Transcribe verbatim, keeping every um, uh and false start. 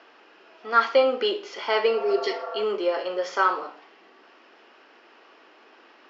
Nothing beats having rujak India in the summer.